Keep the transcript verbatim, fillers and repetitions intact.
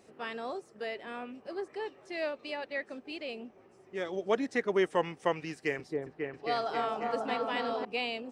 finals, but um, it was good to be out there competing. Yeah, wh- what do you take away from from these games? Games, games, Well, games, games, um, games. this is my final games,